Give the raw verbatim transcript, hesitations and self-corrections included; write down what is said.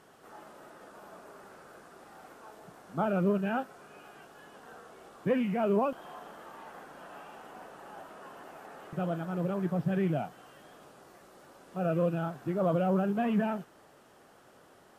Maradona. Delgado. Estaba en la mano Brown y Pasarela. Maradona. Llegaba Brown. Almeida.